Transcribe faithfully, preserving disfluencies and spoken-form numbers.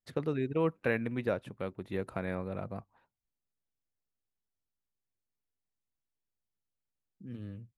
आजकल तो देख रहे हो ट्रेंड में जा चुका है गुजिया खाने वगैरह का। हम्म।